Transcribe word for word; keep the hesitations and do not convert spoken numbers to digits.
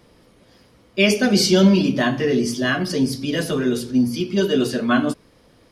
Esta visión militante del Islam se inspira sobre los principios de los Hermanos.